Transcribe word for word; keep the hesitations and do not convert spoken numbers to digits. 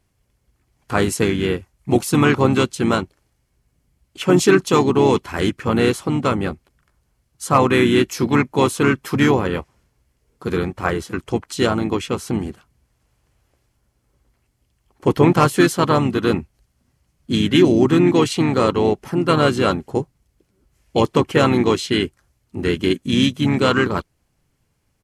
다윗에 의해 목숨을 건졌지만 현실적으로 다윗 편에 선다면 사울에 의해 죽을 것을 두려워하여 그들은 다윗을 돕지 않은 것이었습니다. 보통 다수의 사람들은 이 일이 옳은 것인가로 판단하지 않고 어떻게 하는 것이 내게 이익인가를 갖고